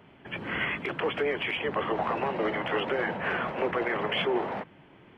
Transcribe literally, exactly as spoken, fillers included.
Их просто нет в Чечне, поскольку командование утверждает, мы по мирным силам.